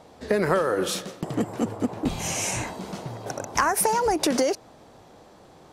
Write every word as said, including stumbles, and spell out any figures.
in hers. Our family tradition.